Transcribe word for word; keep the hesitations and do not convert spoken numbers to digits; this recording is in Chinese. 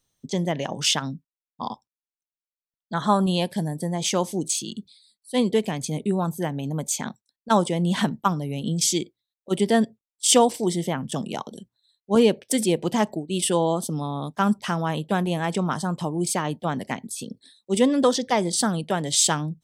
正在疗伤哦，然后你也可能正在修复期，所以你对感情的欲望自然没那么强。那我觉得你很棒的原因是，我觉得修复是非常重要的。我也自己也不太鼓励说什么刚谈完一段恋爱就马上投入下一段的感情，我觉得那都是带着上一段的伤